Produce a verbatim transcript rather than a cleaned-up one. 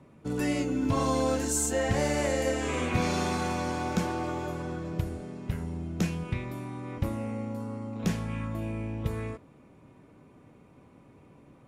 Nothing more to say.